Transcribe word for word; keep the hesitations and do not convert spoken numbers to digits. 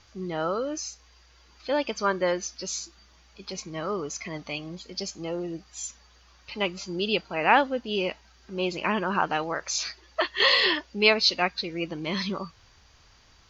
knows. I feel like it's one of those just it just knows kind of things. It just knows it's connected to the media player. That would be amazing. I don't know how that works. Maybe I should actually read the manual.